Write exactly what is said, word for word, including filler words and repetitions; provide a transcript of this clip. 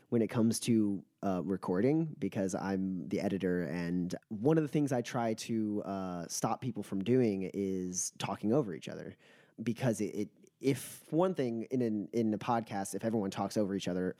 when it comes to uh, recording, because I'm the editor. And one of the things I try to uh, stop people from doing is talking over each other, because it, it if one thing in an, in a podcast, if everyone talks over each other,